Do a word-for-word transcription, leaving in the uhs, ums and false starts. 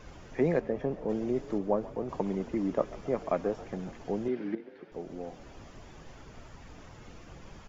Paying attention only to one's own community without thinking of others can only lead to a war.